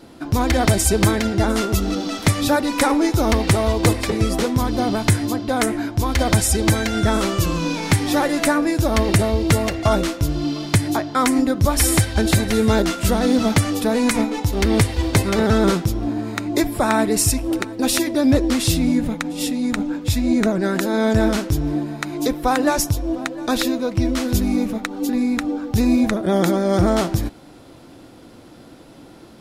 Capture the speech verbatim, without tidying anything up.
Murderer, say man down. Shawty, can we go, go, go, please? The murderer, murderer, murderer, say man down. Shawty, can we go, go, go, oi. I am the boss and she be my driver, driver. Uh, uh. If I dey sick, now she dey make me shiver, shiver, shiver, na na na. If I lost, now she go give me liver, liver, liver. Uh, uh, uh.